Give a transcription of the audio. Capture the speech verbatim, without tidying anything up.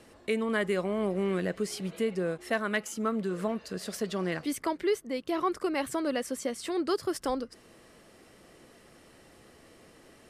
Et non-adhérents auront la possibilité de faire un maximum de ventes sur cette journée-là. Puisqu'en plus des quarante commerçants de l'association, d'autres stands